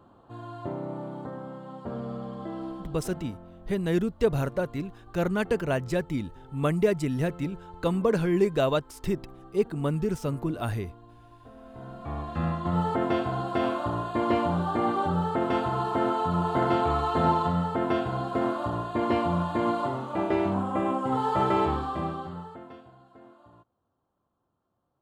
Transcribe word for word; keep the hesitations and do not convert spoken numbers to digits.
बसती हे नैऋत्य भारतातील कर्नाटक राज्यातील मंड्या जिल्ह्यातील कंबडहಳ್ಳಿ गावात स्थित एक मंदिर संकुल आहे.